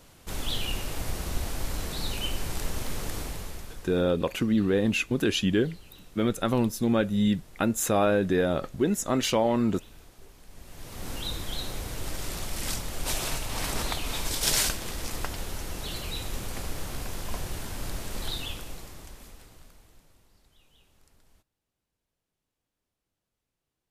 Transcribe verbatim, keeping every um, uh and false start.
der Lottery Range Unterschiede. Wenn wir jetzt einfach uns nur mal die Anzahl der Wins anschauen, das